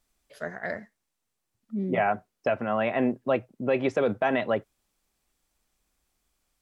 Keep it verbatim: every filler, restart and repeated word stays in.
for her. Yeah, definitely. And like like you said with Bennett, like